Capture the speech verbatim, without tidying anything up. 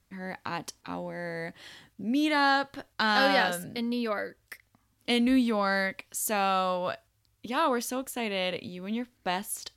her at our meetup. Um, oh, yes, in New York. In New York. So, yeah, we're so excited. You and your best